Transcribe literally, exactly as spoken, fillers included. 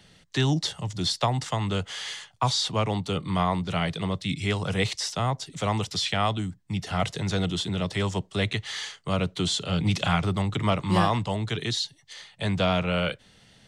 tilt, of de stand van de as waar rond de maan draait. En omdat die heel recht staat, verandert de schaduw niet hard. En zijn er dus inderdaad heel veel plekken waar het dus uh, niet aardedonker, maar maandonker is. En daar... Uh,